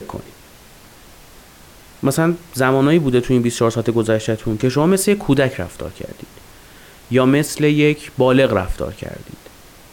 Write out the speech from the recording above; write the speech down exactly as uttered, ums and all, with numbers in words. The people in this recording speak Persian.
کنید. مثلا زمانایی بوده تو این بیست و چهار ساعت گذشته‌تون که شما مثل یک کودک رفتار کردید یا مثل یک بالغ رفتار کردید